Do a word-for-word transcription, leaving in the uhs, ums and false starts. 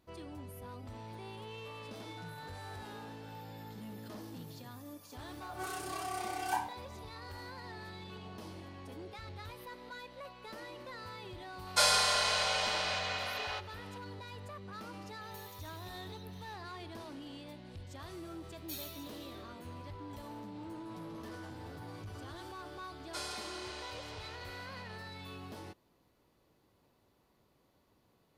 chung sông đi đừng không biết chờ chờ bao ngày tới trái chân ga cái sắp mai plek cái cái rồi chờ ba trong đây chấp áo chờ chờ đất với rồi hiền chờ luôn chân đẹp ni hồng đất đông chờ mọc mọc dòng chân tới trái